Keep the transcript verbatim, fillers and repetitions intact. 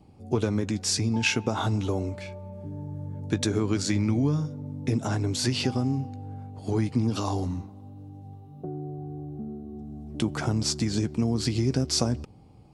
oder medizinische Behandlung. Bitte höre sie nur in einem sicheren, ruhigen Raum. Du kannst diese Hypnose jederzeit